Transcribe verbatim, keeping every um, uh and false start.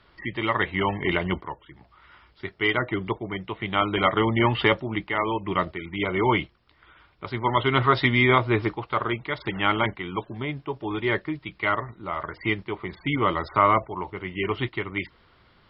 visite la región el año próximo. Se espera que un documento final de la reunión sea publicado durante el día de hoy. Las informaciones recibidas desde Costa Rica señalan que el documento podría criticar la reciente ofensiva lanzada por los guerrilleros izquierdistas